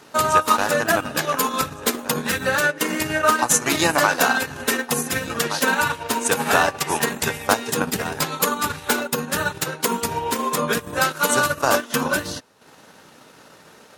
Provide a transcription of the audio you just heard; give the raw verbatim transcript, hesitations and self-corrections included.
زفات المملكة حصريا على زفاتكم زفات المملكة. زفاتكم